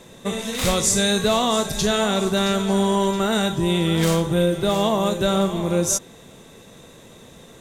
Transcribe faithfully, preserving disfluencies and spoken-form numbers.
تا صدات کردم اومدی و به دادم رسید.